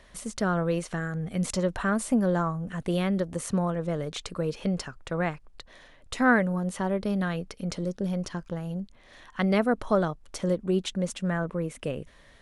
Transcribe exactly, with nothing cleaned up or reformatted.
Missus Dollery's van, instead of passing along at the end of the smaller village to Great Hintock direct, turn one Saturday night into Little Hintock Lane and never pull up till it reached Mister Melbury's gate.